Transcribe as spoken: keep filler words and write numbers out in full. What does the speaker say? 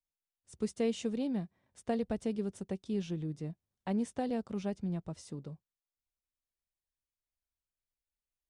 Спустя еще время стали подтягиваться такие же люди, они стали окружать меня повсюду.